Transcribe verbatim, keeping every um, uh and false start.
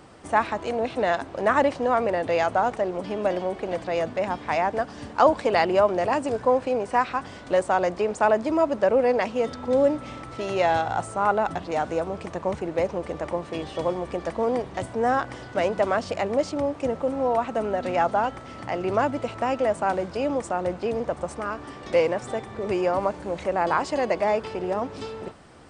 مساحة إنه إحنا نعرف نوع من الرياضات المهمة اللي ممكن نتريض بها في حياتنا أو خلال يومنا. لازم يكون في مساحة لصالة جيم. صالة جيم ما بالضرورة إنها هي تكون في الصالة الرياضية، ممكن تكون في البيت، ممكن تكون في الشغل، ممكن تكون أثناء ما أنت ماشي. المشي ممكن يكون هو واحدة من الرياضات اللي ما بتحتاج لصالة جيم، وصالة جيم أنت بتصنعها بنفسك في يومك من خلال عشر دقائق في اليوم.